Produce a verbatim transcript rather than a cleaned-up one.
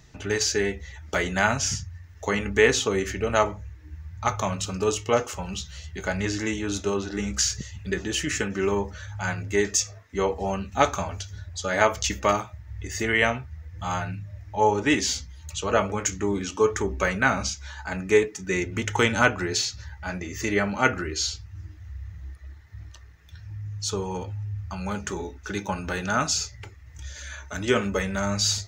let's say Binance, Coinbase. So if you don't have accounts on those platforms, you can easily use those links in the description below and get your own account. So I have Chipper, Ethereum, and all this. So what I'm going to do is go to Binance and get the Bitcoin address and the Ethereum address. So I'm going to click on Binance, and here on Binance